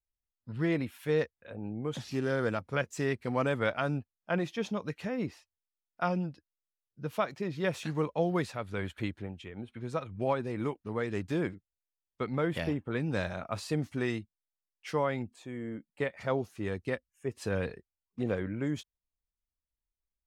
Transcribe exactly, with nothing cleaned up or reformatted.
really fit and muscular and athletic and whatever. And, and it's just not the case. And the fact is, yes, you will always have those people in gyms because that's why they look the way they do. But most yeah. people in there are simply trying to get healthier, get fitter, you know, lose